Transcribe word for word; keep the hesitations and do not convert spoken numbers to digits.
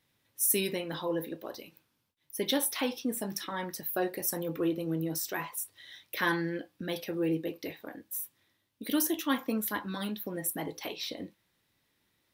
soothing the whole of your body. So just taking some time to focus on your breathing when you're stressed can make a really big difference. You could also try things like mindfulness meditation.